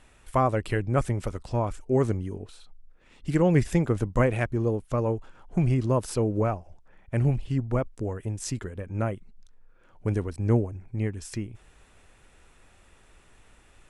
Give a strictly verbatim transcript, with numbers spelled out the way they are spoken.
Father cared nothing for the cloth or the mules. He could only think of the bright, happy little fellow whom he loved so well, and whom he wept for in secret at night, when there was no one near to see.